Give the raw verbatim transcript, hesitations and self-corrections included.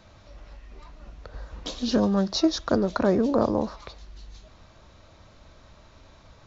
жил мальчишка на краю головки.